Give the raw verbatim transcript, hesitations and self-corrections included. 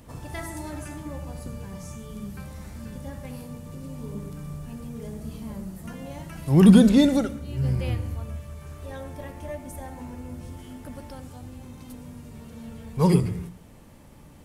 kita semua di sini mau konsultasi. Kita pengen ini, pengen ganti handphone ya. Oh, udah ganti handphone? Iya, ganti handphone. Yang kira-kira bisa memenuhi kebutuhan kami. Oke, oke.